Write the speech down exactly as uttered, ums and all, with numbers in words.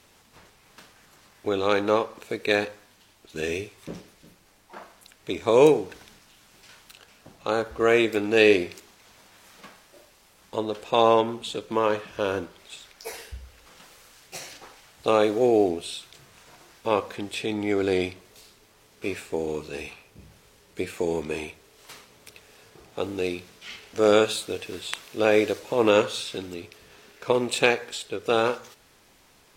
will I not forget thee? Behold, I have graven thee on the palms of my hands. Thy walls are continually before thee, before me. And the verse that is laid upon us in the context of that